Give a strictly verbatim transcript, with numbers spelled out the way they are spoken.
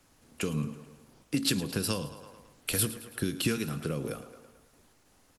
좀 잊지 못해서 계속 그 기억에 남더라고요.